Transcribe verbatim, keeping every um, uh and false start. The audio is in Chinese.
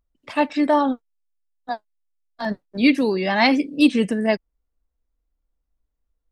他知道了，呃，女主原来一直都在